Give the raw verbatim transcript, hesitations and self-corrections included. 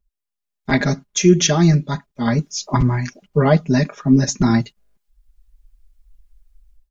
I got two giant bug bites on my right leg from last night.